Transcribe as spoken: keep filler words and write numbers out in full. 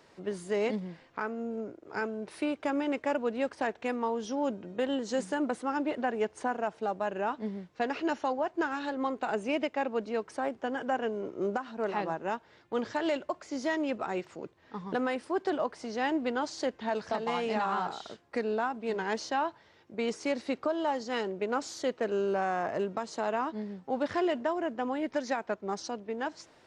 بالذات عم عم في كمان كربوديوكسيد كان موجود بالجسم بس ما عم بيقدر يتصرف لبرا، فنحن فوتنا على هالمنطقه زياده كربوديوكسيد تنقدر نظهره لبرا ونخلي الاكسجين يبقى يفوت. أه. لما يفوت الاكسجين بنشط هالخلايا كلها، بينعشها، بيصير في كولاجين بنشط البشره وبخلي الدوره الدمويه ترجع تتنشط بنفس